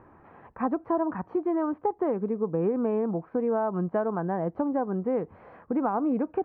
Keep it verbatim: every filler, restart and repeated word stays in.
가족처럼 같이 지내온 스태프들, 그리고 매일매일 목소리와 문자로 만난 애청자분들, 우리 마음이 이렇게